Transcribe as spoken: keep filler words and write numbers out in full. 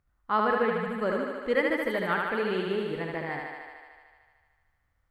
அவர்கள் இருவரும் பிறந்த சில நாட்களிலேயே இறந்தனர்.